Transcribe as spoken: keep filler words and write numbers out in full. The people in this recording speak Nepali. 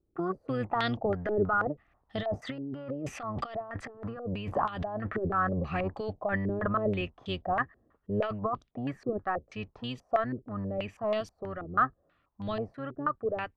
टिपू सुल्तानको दरबार र श्रृंगेरी शंकराचार्य बीच आदान प्रदान भएको कन्नडमा लेखिएका लगभग तीसवटा चिठी सन् उन्नाइस सय सोह्रमा मैसुरका पुरातत्व